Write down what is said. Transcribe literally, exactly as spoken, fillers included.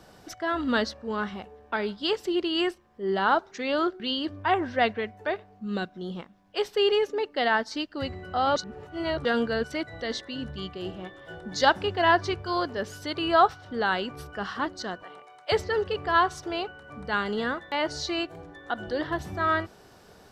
उसका मजमूआ है और ये सीरीज लव, थ्रिल, ग्रीफ और रेग्रेट पर मबनी है। इस सीरीज में कराची को एक जंगल से तशबीह दी गई है, जबकि कराची को द सिटी ऑफ लाइट्स कहा जाता है। इस फिल्म की कास्ट में दानिया, फैज शेख, अब्दुल हसन,